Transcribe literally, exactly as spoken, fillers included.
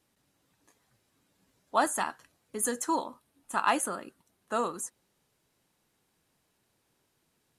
WhatsApp is a tool to isolate those